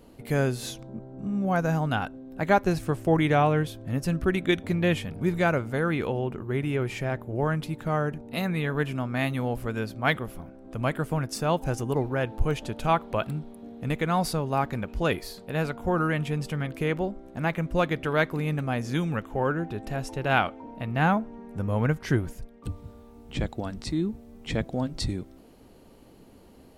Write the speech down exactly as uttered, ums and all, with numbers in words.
Because why the hell not? I got this for forty dollars, and it's in pretty good condition. We've got a very old Radio Shack warranty card and the original manual for this microphone. The microphone itself has a little red push-to-talk button, and it can also lock into place. It has a quarter-inch instrument cable, and I can plug it directly into my Zoom recorder to test it out. And now, the moment of truth. Check one, two, check one, two.